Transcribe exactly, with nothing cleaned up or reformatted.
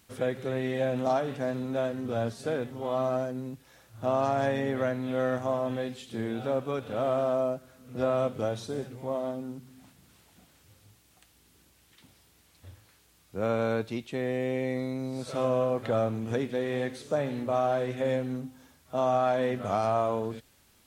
perfectly enlightened and blessed one, I render homage to the Buddha, the Blessed One. The teaching so completely explained by him, I bow